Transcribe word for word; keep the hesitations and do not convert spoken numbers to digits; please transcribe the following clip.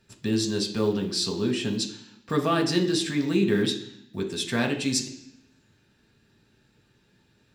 Business Building Solutions provides industry leaders with the strategies